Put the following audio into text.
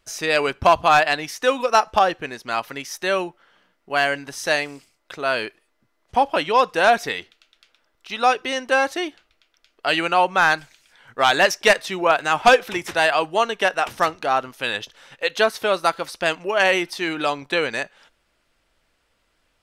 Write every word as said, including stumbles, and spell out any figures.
So yeah, with Popeye, and he's still got that pipe in his mouth, and he's still wearing the same clothes. Popeye, you're dirty. Do you like being dirty? Are you an old man? Right, let's get to work. Now, hopefully today, I want to get that front garden finished. It just feels like I've spent way too long doing it.